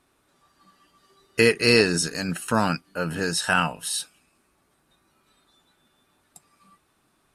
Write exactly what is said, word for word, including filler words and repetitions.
It is in front of his house.